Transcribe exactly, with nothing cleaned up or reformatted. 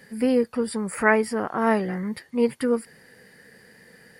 Vehicles on Fraser Island need to avoid